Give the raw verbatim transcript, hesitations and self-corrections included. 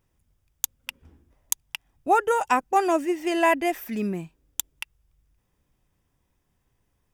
Woɖo akpɔnɔ vivi la ɖe fli me.